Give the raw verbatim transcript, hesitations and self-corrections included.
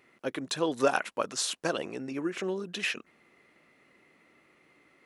I can tell that by the spelling in the original edition.